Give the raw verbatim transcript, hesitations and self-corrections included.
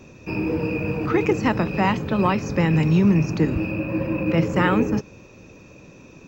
Crickets have a faster lifespan than humans do. Their sounds are